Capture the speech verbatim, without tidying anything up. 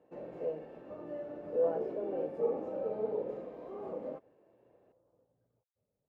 É, eu acho mesmo.